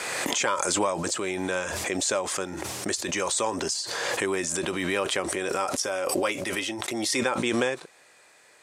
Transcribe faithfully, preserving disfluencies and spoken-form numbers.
chat as well between uh, himself and Mister Joe Saunders, who is the W B O champion at that uh, weight division. Can you see that being made?